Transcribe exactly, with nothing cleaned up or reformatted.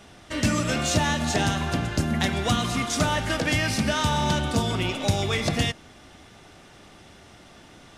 Do the cha-cha, and while she tried to be a star, Tony always